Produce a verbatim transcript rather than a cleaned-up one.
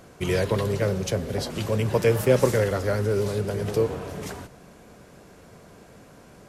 económica de muchas empresas y con impotencia porque desgraciadamente desde un ayuntamiento